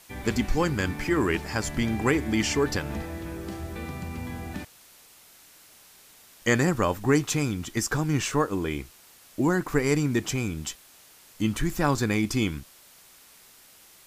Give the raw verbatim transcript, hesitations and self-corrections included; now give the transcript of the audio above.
The deployment period has been greatly shortened. An era of great change is coming shortly. We're creating the change. In two thousand eighteen,